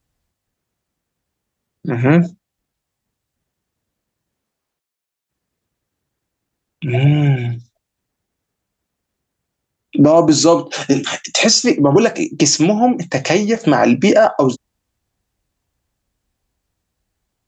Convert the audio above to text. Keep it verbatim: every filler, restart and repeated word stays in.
اهم. إمم. آه بالضبط، تحس ما باقول لك جسمهم تكيّف مع البيئة أو ز